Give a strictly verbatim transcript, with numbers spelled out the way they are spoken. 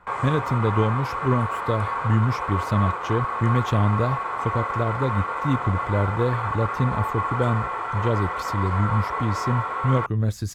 Manhattan'da doğmuş, Bronx'ta büyümüş bir sanatçı, büyüme çağında sokaklarda gittiği kulüplerde Latin Afro-Küban caz etkisiyle büyümüş bir isim. New York Üniversitesi